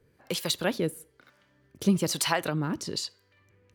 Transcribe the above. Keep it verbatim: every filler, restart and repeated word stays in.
Ich verspreche es. Klingt ja total dramatisch.